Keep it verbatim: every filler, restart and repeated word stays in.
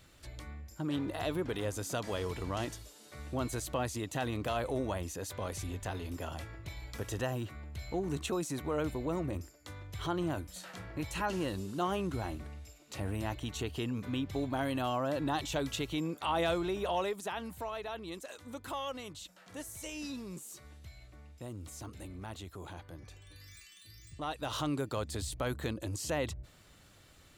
I mean, everybody has a Subway order, right? Once a spicy Italian guy, always a spicy Italian guy. But today, all the choices were overwhelming. Honey oats, Italian, nine grain, teriyaki chicken, meatball marinara, nacho chicken, aioli, olives and fried onions. The carnage, the scenes. Then something magical happened. Like the hunger gods had spoken and said,